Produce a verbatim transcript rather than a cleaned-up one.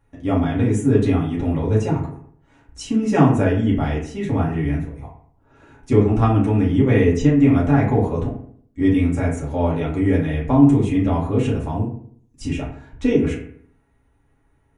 要买类似这样一栋楼的价格，倾向在一百七十万日元左右，就同他们中的一位签订了代购合同，约定在此后两个月内帮助寻找合适的房屋。其实啊，这个是